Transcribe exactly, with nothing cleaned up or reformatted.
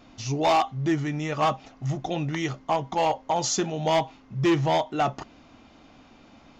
joie de venir vous conduire encore en ce moment devant la prière.